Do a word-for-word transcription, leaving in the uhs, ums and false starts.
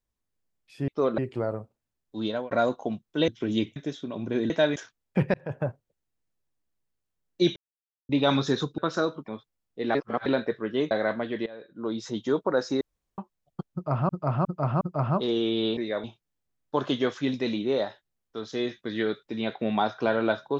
Sí, sí, claro. Hubiera borrado completo proyecto su nombre del talento. Y digamos, eso ha pasado porque el, el anteproyecto, la gran mayoría lo hice yo, por así decirlo. Ajá, ajá, ajá, ajá. Eh, digamos, porque yo fui el de la idea. Entonces, pues yo tenía como más claras las cosas.